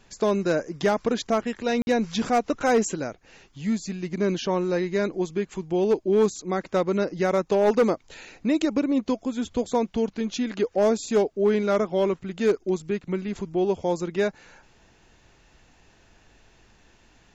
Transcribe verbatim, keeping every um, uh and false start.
O'zbekistonda gapirish taqiqlangan jihati qaysilar? yuz yilligini nishonlagan o'zbek futboli o'z maktabini yarata oldimi? Nega bir ming to'qqiz yuz to'qson to'rtinchi yilgi Osiyo o'yinlari g'olibligi o'zbek milliy futboli hozirga